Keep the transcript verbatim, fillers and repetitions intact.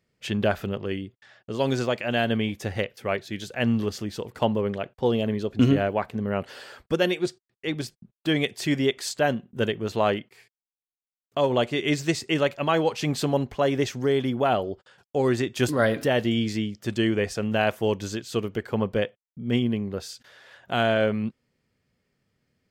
indefinitely, as long as there's like an enemy to hit, right? So you're just endlessly sort of comboing, like pulling enemies up into mm-hmm. the air, whacking them around. But then it was it was doing it to the extent that it was like, oh, like is this is like, am I watching someone play this really well, or is it just right. dead easy to do this, and therefore does it sort of become a bit meaningless? Um,